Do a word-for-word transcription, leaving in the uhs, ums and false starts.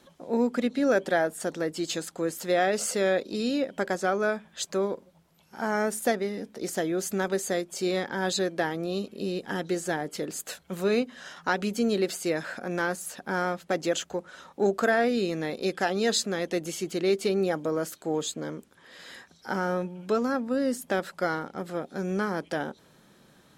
укрепила трансатлантическую связь и показала, что Совет и Союз на высоте ожиданий и обязательств. Вы объединили всех нас в поддержку Украины. И, конечно, это десятилетие не было скучным. Была выставка в НАТО.